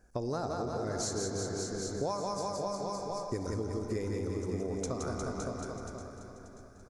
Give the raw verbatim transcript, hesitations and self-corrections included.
Allow, I said, walk in the hope of gaining a little more time.